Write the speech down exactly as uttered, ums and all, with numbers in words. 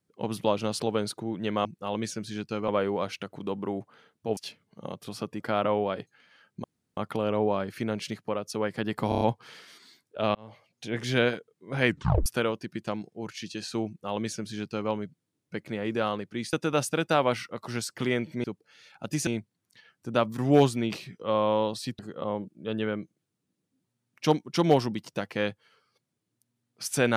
obzvlášť na Slovensku nemá, ale myslím si, že to dávajú až takú dobrú povesť, čo sa týkárov, aj maklérov, aj finančných poradcov, aj kadekoho. Uh, takže, hej, stereotypy tam určite sú, ale myslím si, že to je veľmi pekný a ideálny prístup. Teda stretávaš akože s klientmi a ty sa teda v rôznych uh, situáciách, uh, ja neviem, čo, čo môžu byť také scénáre,